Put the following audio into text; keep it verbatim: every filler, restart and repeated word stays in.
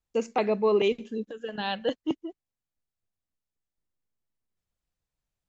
Vocês pagam boleto sem fazer nada.